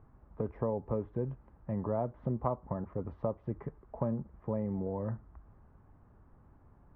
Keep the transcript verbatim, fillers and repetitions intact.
the troll posted, and grab some popcorn for the subsequent flame war.